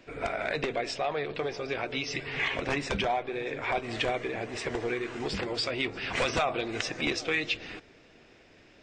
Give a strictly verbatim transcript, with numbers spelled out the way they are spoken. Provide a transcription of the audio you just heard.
edeba islama i u tome se ovdje hadisi od hadisa Džabire, hadis Džabire, hadis Ebu Hureyre kod Muslima u Sahiju o zabrani da se pije stojeći.